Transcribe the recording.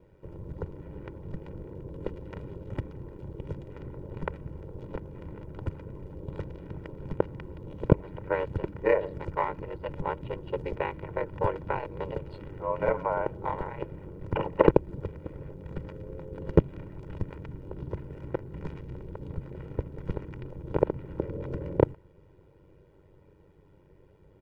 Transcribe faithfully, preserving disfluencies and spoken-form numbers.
Preston, good. McCarthy is at lunch and should be back in about forty-five minutes. Oh, never mind. All right.